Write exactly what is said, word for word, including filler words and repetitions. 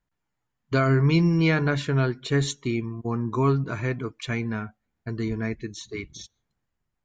The Armenia national chess team won gold ahead of China and the United States.